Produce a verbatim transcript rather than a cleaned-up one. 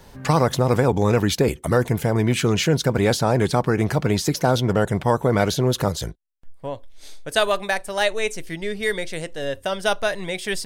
Products not available in every state. American Family Mutual Insurance Company, S I and its operating company, six thousand American Parkway, Madison, Wisconsin. Cool. What's up? Welcome back to Lightweights. If you're new here, make sure to hit the thumbs up button. Make sure to